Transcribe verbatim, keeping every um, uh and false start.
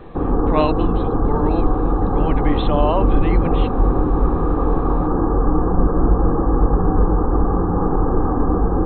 problems of the world are going to be solved, and even